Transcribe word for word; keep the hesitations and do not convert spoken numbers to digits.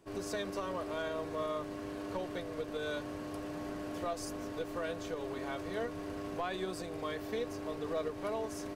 At the same time, I am uh, coping with the thrust differential we have here by using my feet on the rudder pedals.